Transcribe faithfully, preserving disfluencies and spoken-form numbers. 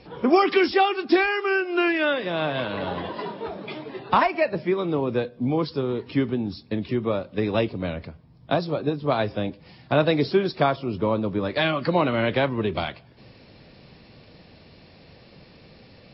The workers shall determine the... Yeah, yeah, yeah. I get the feeling, though, that most of the Cubans in Cuba, they like America. That's what, that's what I think. And I think as soon as Castro's gone, they'll be like, oh, come on, America, everybody back.